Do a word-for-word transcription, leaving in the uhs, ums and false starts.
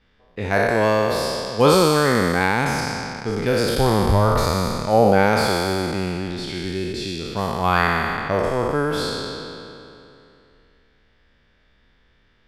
It had gloves. Wasn't wearing a mask, but because it's Portland Parks, all masks are really being redistributed to the frontline health workers.